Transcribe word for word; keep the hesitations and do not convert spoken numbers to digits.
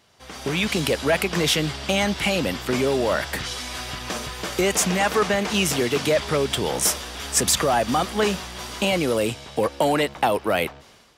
where you can get recognition and payment for your work. It's never been easier to get Pro Tools. Subscribe monthly, annually, or own it outright.